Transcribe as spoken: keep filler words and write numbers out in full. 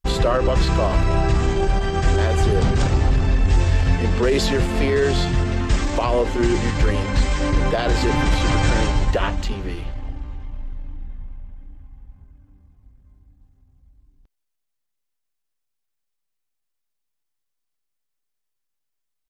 Starbucks coffee. That's it. Embrace your fears, follow through with your dreams. And that is it from Super Training dot T V.